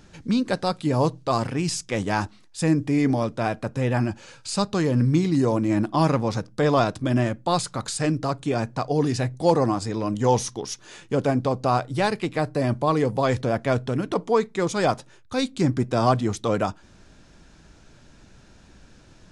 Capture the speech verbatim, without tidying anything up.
Minkä takia ottaa riskejä sen tiimoilta, että teidän satojen miljoonien arvoiset pelaajat menee paskaksi sen takia, että oli se korona silloin joskus. Joten tota, järkikäteen paljon vaihtoja käyttöön. Nyt on poikkeusajat. Kaikkien pitää adjustoida.